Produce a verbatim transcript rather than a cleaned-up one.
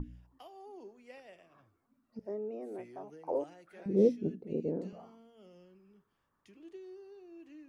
Oh yeah. Feeling like I should be done.